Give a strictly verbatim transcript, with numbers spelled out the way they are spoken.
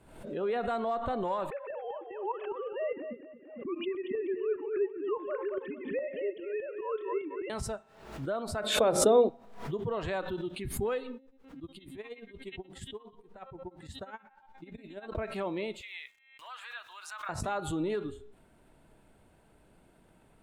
Eu ia dar nota nove. Dando satisfação do projeto, do que foi, do que veio, do que conquistou, do que está por conquistar, e brigando para que realmente nós, vereadores abraçados, unidos,